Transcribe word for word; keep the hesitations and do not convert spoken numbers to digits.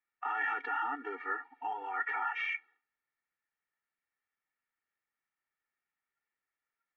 I had to hand over all our cash.